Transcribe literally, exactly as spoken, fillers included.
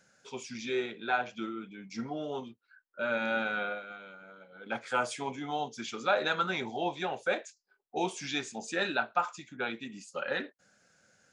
Autre sujet, l'âge de, de, du monde, euh, la création du monde, ces choses-là. Et là, maintenant, il revient en fait au sujet essentiel, la particularité d'Israël.